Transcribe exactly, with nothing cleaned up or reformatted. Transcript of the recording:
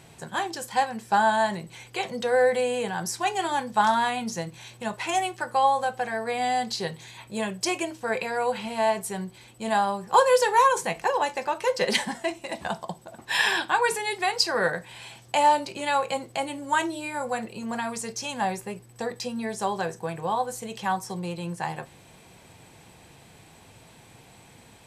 and I'm just having fun and getting dirty, and I'm swinging on vines and, you know, panning for gold up at our ranch, and, you know, digging for arrowheads, and, you know, oh, there's a rattlesnake. Oh, I think I'll catch it. You know, I was an adventurer. And, you know, and, and in one year when, when I was a teen, I was like thirteen years old, I was going to all the city council meetings. I had a